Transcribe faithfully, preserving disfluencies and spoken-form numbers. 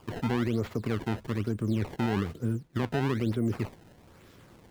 bo ile na sto procent sporo tej pewności nie ma. Na pewno będziemy się